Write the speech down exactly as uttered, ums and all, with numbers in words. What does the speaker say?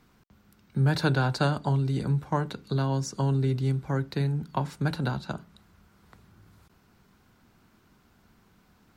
Metadata-only import allows only the importing of metadata.